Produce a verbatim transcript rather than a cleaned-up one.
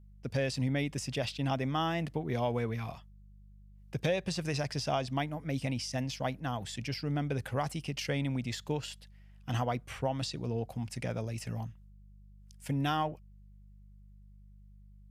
the person who made the suggestion had in mind, but we are where we are. The purpose of this exercise might not make any sense right now, so just remember the Karate Kid training we discussed and how I promise it will all come together later on. For now,